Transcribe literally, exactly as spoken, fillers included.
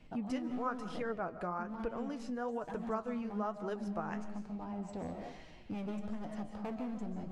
You didn't want to hear about God, but only to know what the brother you love lives by. Compromised, or you know, these planets have problems and they